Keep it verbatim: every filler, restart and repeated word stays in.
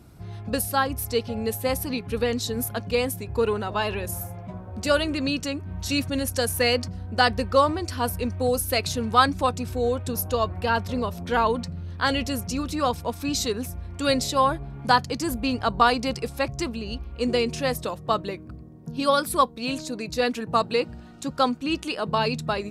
besides taking necessary preventions against the coronavirus. During the meeting, Chief Minister said that the government has imposed Section one forty-four to stop gathering of crowd, and it is duty of officials to ensure that it is being abided effectively in the interest of public. He also appealed to the general public to completely abide by the